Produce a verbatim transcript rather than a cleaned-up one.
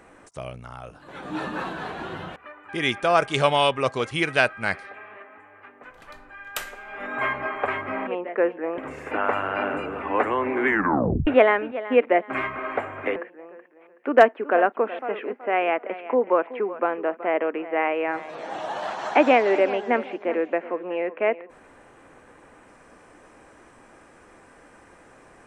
asztalnál. Piri, tarkihama ablakot hirdetnek. Mint közlünk. Szál, harangvíró. Figyelem, hirdet. Egy. Tudatjuk a Lakostes utcáját egy kóbor tyúkbanda terrorizálja. Egyenlőre még nem sikerült befogni őket,